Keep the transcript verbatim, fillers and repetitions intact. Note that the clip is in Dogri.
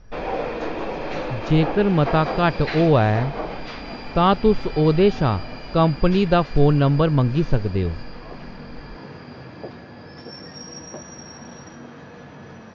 जेकर मता घट्ट होआ ऐ, तां तुस ओह्दे शा कंपनी दा फोन नंबर मंगी सकदे ओ।